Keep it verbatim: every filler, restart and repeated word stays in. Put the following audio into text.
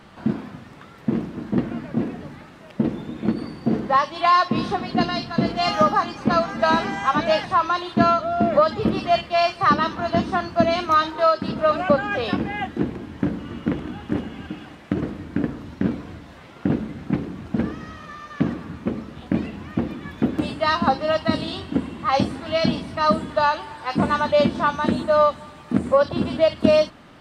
Jazeera বিশ্ববিদ্যালয় কলেজের rover scout দল আমাদের সম্মানিত অতিথিদেরকে সালাম প্রদর্শন করে মঞ্চ অতিক্রম করছে। মির্জা হযরত আলী হাই স্কুলের স্কাউট দল এখন আমাদের সম্মানিত অতিথিদেরকে